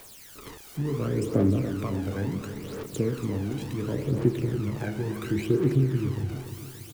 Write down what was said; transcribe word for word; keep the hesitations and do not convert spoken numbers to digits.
Nur weil es beim Nachbarn brennt, sollte man nicht die Rauchentwicklung in der eigenen Küche ignorieren.